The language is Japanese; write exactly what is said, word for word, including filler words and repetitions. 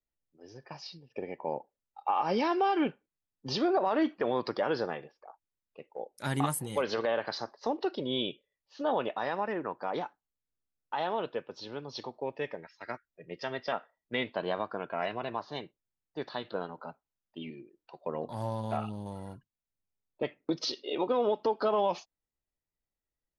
難しいんですけど結構、あ謝る、自分が悪いって思う時あるじゃないですか。結構。ありまあ、すね。これ自分がやらかしたって。その時に、素直に謝れるのか、いや、謝るとやっぱ自分の自己肯定感が下がってめちゃめちゃメンタルやばくなるから謝れませんっていうタイプなのかっていうところが。ああ、で、うち、僕の元カノは